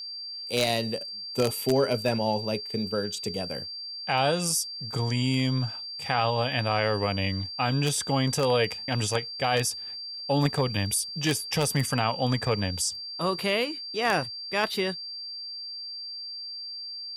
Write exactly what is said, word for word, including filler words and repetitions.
And the four of them all like converge together. As Gleam, Kala, and I are running, I'm just going to like, I'm just like, guys, only code names. Just trust me for now, only code names. Okay, yeah, gotcha.